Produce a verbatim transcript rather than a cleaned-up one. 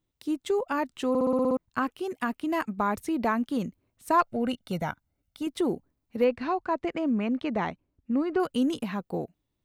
ᱠᱤᱪᱩ ᱟᱨ ᱪᱳᱨ ᱟᱹᱠᱤᱱ ᱟᱹᱠᱤᱱᱟᱜ ᱵᱟᱹᱲᱥᱤ ᱰᱟᱝ ᱠᱤᱱ ᱥᱟᱵ ᱩᱨᱤᱡ ᱠᱮᱫᱟ ᱾ ᱠᱤᱪᱩ ᱨᱮᱜᱷᱟᱣ ᱠᱟᱛᱮᱫ ᱮ ᱢᱮᱱ ᱠᱮᱫᱟᱭ, ᱱᱩᱭ ᱫᱚ ᱤᱧᱤᱡ ᱦᱟᱠᱩ ᱾